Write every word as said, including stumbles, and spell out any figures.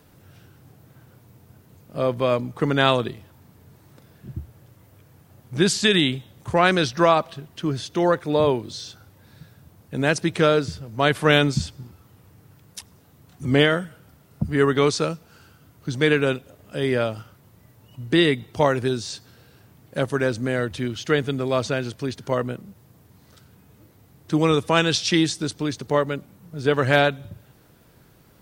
of um, criminality. This city, crime has dropped to historic lows. And that's because of my friends, the mayor, Villaraigosa, who's made it a, a, a big part of his effort as mayor to strengthen the Los Angeles Police Department, to one of the finest chiefs this police department has ever had,